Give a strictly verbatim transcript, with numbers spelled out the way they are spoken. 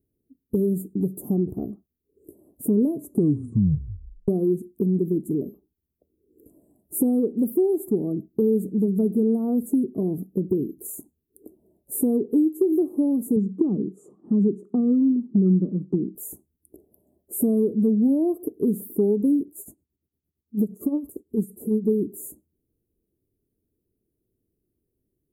is the tempo. So let's go through those individually. So the first one is the regularity of the beats. So each of the horse's gaits has its own number of beats. So the walk is four beats, the trot is two beats,